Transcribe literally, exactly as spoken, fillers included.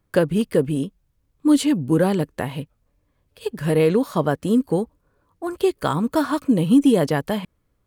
کبھی کبھی مجھے برا لگتا ہے کہ گھریلو خواتین کو ان کے کام کا حق نہیں دیا جاتا ہے۔